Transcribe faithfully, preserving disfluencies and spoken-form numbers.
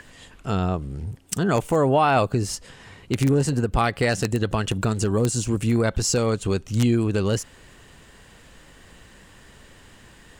um, I don't know, for a while, because if you listen to the podcast, I did a bunch of Guns N' Roses review episodes with you, the list.